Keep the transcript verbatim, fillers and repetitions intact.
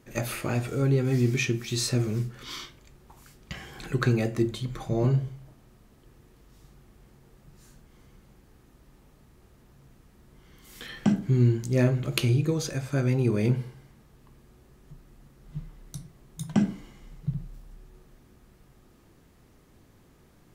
f five earlier, maybe bishop g seven. Looking at the d pawn. Hmm, yeah, okay, he goes f five anyway.